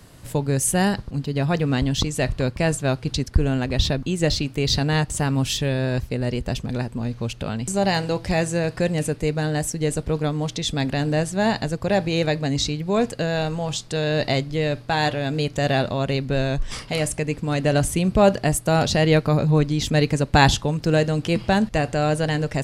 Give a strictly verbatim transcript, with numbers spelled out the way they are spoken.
fog össze, úgyhogy a hagyományos ízektől kezdve a kicsit különlegesebb ízesítésen át számos féle rétest meg lehet majd kóstolni. Zarándokház környezetében lesz ugye ez a program most is megrendezve, ez a korábbi években is így volt, most egy pár méterrel arrébb helyezkedik majd el a színpad, ezt a sárjak, ahogy ismerik, ez a páskom tulajdonképpen, tehát a Zarándokház